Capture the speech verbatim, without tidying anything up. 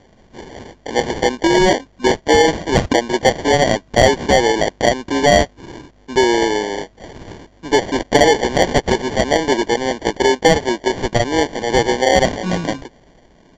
En ese sentido, después la planificación a causa de la cantidad de, de fiscales de masa precisamente que tenían que acreditarse, y que eso también generó demoras en la